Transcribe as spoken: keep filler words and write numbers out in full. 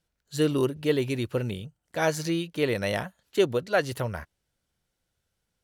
जोलुर गेलेगिरिफोरनि गाज्रि गेलेनाया जोबोद लाजिथावना!